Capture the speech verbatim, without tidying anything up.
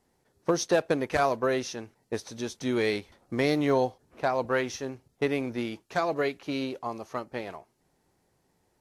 First step into calibration is to just do a manual calibration, hitting the calibrate key on the front panel.